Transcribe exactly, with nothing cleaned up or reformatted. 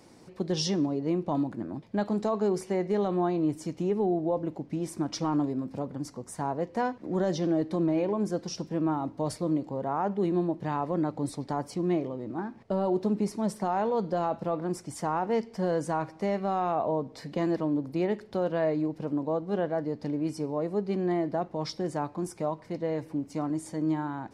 podržimo i da im pomognemo. Nakon toga je usledila moja inicijativa u obliku pisma članovima programskog saveta. Urađeno je to mailom zato što prema poslovniku o radu imamo pravo na konsultaciju mailovima. U tom pismu je stajalo da programski savet zahteva od generalnog direktora i upravnog odbora Radio televizije Vojvodine da poštuje zakonske okvire funkcionisanja